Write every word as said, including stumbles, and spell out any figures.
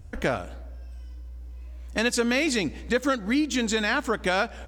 Africa. And it's amazing. Different regions in Africa